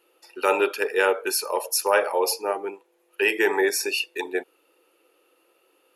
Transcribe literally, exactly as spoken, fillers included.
landete er bis auf zwei Ausnahmen regelmäßig in den